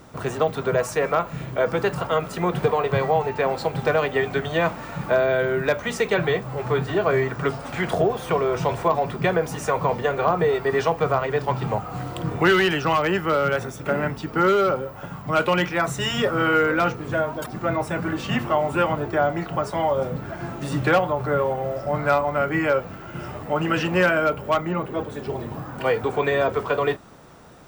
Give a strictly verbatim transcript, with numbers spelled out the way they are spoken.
Présidente de la C M A, euh, peut-être un petit mot tout d'abord les Baillerois, on était ensemble tout à l'heure il y a une demi-heure, euh, la pluie s'est calmée on peut dire, il pleut plus trop sur le champ de foire en tout cas, même si c'est encore bien gras, mais, mais les gens peuvent arriver tranquillement. Oui oui, les gens arrivent, euh, là ça s'est calmé un petit peu, euh, on attend l'éclaircie, euh, là je peux déjà un petit peu annoncer un peu les chiffres, à onze heures on était à mille trois cents euh, visiteurs, donc euh, on, on, a, on avait, euh, on imaginait à trois mille en tout cas pour cette journée. Oui, donc on est à peu près dans les...